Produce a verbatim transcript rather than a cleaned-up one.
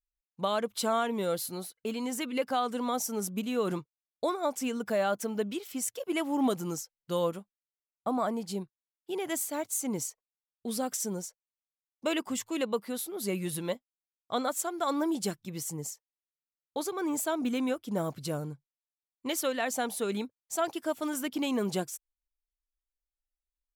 Bağırıp çağırmıyorsunuz, elinize bile kaldırmazsınız biliyorum. on altı yıllık hayatımda bir fiske bile vurmadınız, doğru. Ama anneciğim, yine de sertsiniz, uzaksınız. Böyle kuşkuyla bakıyorsunuz ya yüzüme, anlatsam da anlamayacak gibisiniz. O zaman insan bilemiyor ki ne yapacağını. Ne söylersem söyleyeyim, sanki kafanızdakine inanacaksın.